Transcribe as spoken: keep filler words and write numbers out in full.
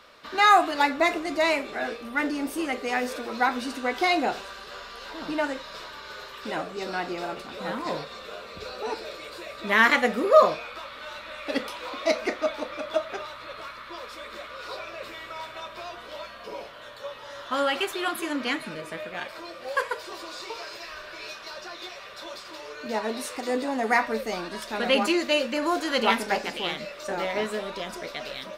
No, but like back in the day, Run D M C, like they used to, rappers used to wear Kangol. Oh. You know the. No, you have no idea what I'm talking about. No. Okay. Now I have to Google. Oh, I guess we don't see them dancing this. I forgot. Yeah, they're just they're doing the rapper thing, just kind but of. But they walk, do they they will do the dance break at the end. So there okay. is a dance break at the end.